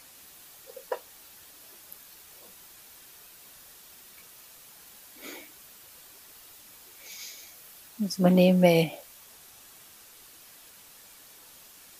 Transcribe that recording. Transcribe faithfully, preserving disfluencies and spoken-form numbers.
Dus wanneer wij